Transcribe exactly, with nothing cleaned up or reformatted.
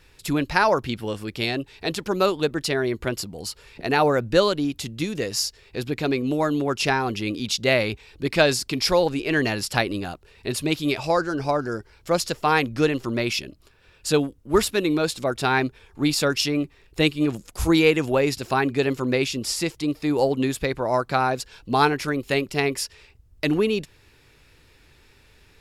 to empower people if we can, and to promote libertarian principles. And our ability to do this is becoming more and more challenging each day because control of the internet is tightening up, and it's making it harder and harder for us to find good information. So we're spending most of our time researching, thinking of creative ways to find good information, sifting through old newspaper archives, monitoring think tanks, and we need